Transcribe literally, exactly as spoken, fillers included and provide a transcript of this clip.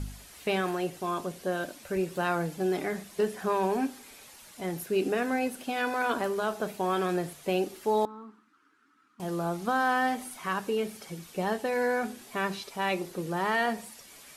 family font with the pretty flowers in there. This home and Sweet Memories camera. I love the font on this. Thankful. I llove us. Happiest together. Hashtag blessed.